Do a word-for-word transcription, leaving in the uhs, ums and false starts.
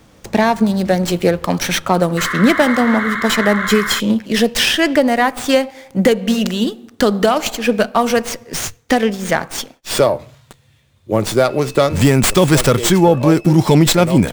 prawnie nie będzie wielką przeszkodą, jeśli nie będą mogli posiadać dzieci i że trzy generacje debili to dość, żeby orzec sterylizację. So, once that was done, więc to wystarczyło, by uruchomić lawinę.